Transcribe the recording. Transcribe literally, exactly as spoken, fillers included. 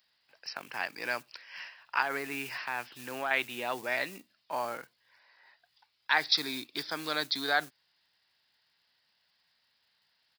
sometime, you know. I really have no idea when, or actually if I'm gonna do that.